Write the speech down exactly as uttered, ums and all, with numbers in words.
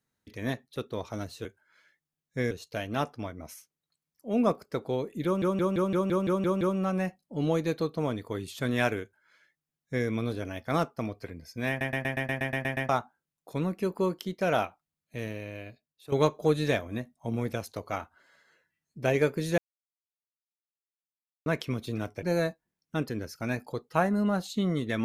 いてね、ちょっとお話を、えーしたいなと思います。音楽ってこういろんいろんいろんいろんいろんいろんいろんいろんいろんなね、思い出とともにこう一緒にある、えーものじゃないかなと思ってるんですね。あこの曲を聴いたら、えー小学校時代をね、思い出すとか、大学時代な気持ちになったり、で、なんていうんですかね、こうタイムマシンにでも